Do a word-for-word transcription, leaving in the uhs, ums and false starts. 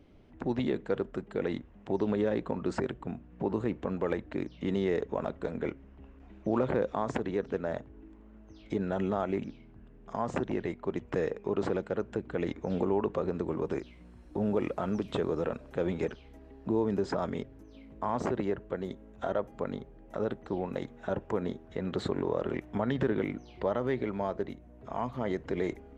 புதிய கருத்துக்களை புதுமையாய் கொண்டு சேர்க்கும் புதுகை பண்பலைக்கு இனிய வணக்கங்கள். உலக ஆசிரியர் தின இந்நன்னாளில் ஆசிரியரை குறித்த ஒரு சில கருத்துக்களை உங்களோடு பகிர்ந்து கொள்வது உங்கள் அன்பு சகோதரன் கவிஞர் கோவிந்தசாமி. ஆசிரியர் பணி அறப்பணி, அதற்கு உன்னை அர்ப்பணி என்று சொல்லுவார்கள். மனிதர்கள் பறவைகள் மாதிரி ஆகாயத்திலே